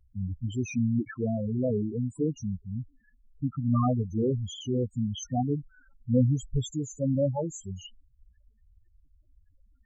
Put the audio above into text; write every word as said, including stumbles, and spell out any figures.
in the position in which Riley lay, unfortunately, he could neither draw his sword from the scabbard nor his pistols from their holsters.